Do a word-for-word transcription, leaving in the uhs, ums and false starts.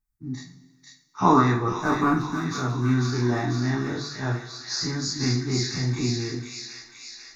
However, appointments of New Zealand members have since been discontinued.